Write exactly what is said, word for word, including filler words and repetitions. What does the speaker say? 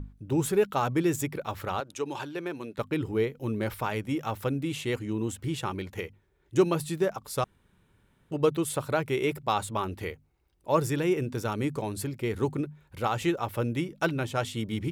दूसरे काबिल-ए-ज़िक्र अफ़राद जो मोहल्ले में मुंतक़िल हुए उनमें फ़ायदी अफ़ंदी शेख़ यूनुस भी शामिल थे जो मस्जिद अक़सा क़ुब्बतुस सख़रा के एक पासबान थे और ज़िला इंतज़ामी काउंसिल के रुकन राशिद अफ़ंदी अल-नशाशीबी भी